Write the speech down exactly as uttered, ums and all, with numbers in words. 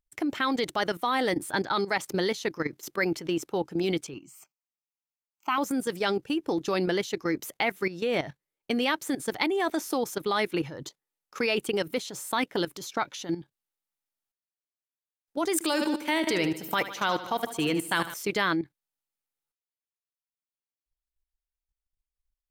compounded by the violence and unrest militia groups bring to these poor communities. Thousands of young people join militia groups every year, in the absence of any other source of livelihood, creating a vicious cycle of destruction. What is Global Care doing to fight child poverty in South Sudan?